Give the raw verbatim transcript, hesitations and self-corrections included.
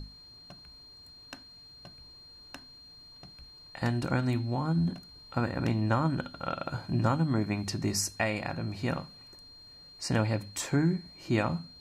And only one, I mean none, uh, none are moving to this A atom here. So now we have two here